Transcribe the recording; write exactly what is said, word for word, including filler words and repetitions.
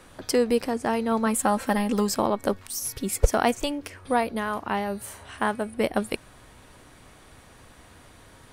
too, because I know myself and I lose all of those pieces. So I think right now I have have a bit of